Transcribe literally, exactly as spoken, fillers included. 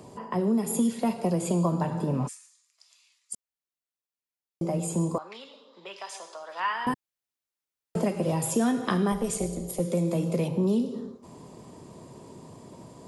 algunas cifras que recién compartimos. setenta y cinco mil becas otorgadas. Nuestra creación a más de setenta y tres mil